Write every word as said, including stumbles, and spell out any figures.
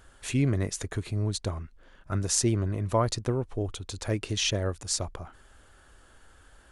A few minutes the cooking was done, and the seaman invited the reporter to take his share of the supper.